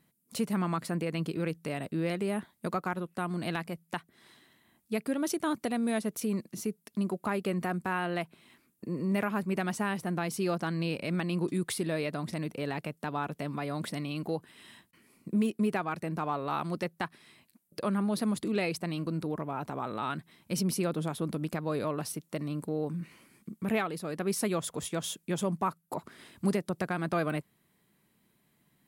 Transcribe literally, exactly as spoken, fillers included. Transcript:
Sittenhän mä maksan tietenkin yrittäjänä yeliä, joka kartuttaa mun eläkettä. Ja kyllä mä sitä ajattelen myös, että siinä sit niinku kaiken tämän päälle ne rahat, mitä mä säästän tai sijoitan, niin en mä niinku yksilöi, että onko se nyt eläkettä varten vai onko se niinku mi, mitä varten tavallaan. Mutta että onhan mun semmoista yleistä niinku turvaa tavallaan. Esimerkiksi sijoitusasunto, mikä voi olla sitten niinku realisoitavissa joskus, jos, jos on pakko. Mutta totta kai mä toivon, että